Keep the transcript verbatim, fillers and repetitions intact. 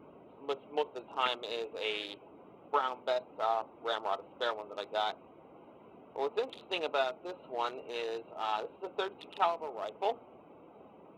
which most of the time is a brown best uh, ramrod, a spare one that I got. But what's interesting about this one is uh, this is a thirty-two caliber rifle.